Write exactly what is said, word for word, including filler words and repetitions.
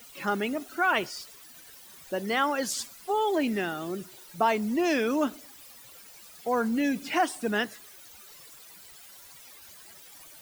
coming of Christ that now is fully known by new or New Testament